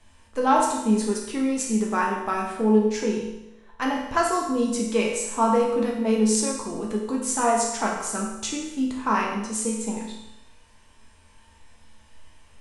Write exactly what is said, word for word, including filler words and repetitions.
The last of these was curiously divided by a fallen tree, and it puzzled me to guess how they could have made a circle with a good-sized trunk some two feet high intersecting it.